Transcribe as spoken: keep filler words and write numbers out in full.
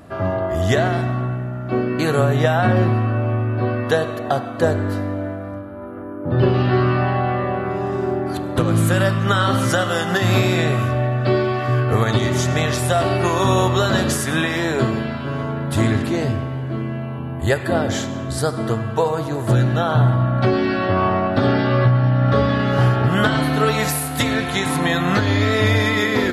Я и рояль тет-а-тет. Хто серед нас завинив в ніч між загублених слів? Тільки яка ж за тобою вина? Настроїв стільки змінив,